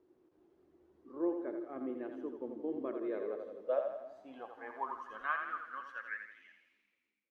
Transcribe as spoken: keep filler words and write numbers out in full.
Roca amenazó con bombardear la ciudad si los revolucionarios no se rendían.